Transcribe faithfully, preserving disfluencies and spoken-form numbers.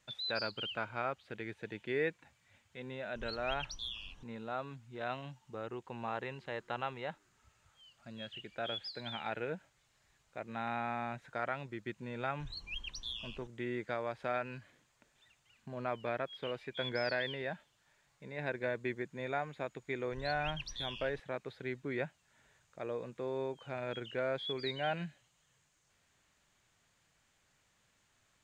secara bertahap sedikit-sedikit. Ini adalah nilam yang baru kemarin saya tanam ya, hanya sekitar setengah are, karena sekarang bibit nilam untuk di kawasan Muna Barat, Sulawesi Tenggara ini ya, ini harga bibit nilam satu kilonya sampai seratus ribu ya. Kalau untuk harga sulingan